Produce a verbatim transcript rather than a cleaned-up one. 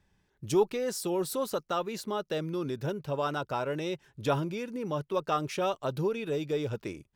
જો કે, સોળસો સત્તાવીસમાં તેમનું નિધન થવાના કારણે જહાંગીરની મહત્ત્વાકાંક્ષા અધૂરી રહી ગઈ હતી.